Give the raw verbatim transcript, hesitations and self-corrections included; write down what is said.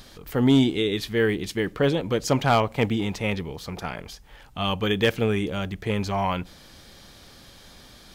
For me, it's very it's very present, but somehow can be intangible sometimes. Uh, but it definitely uh, depends on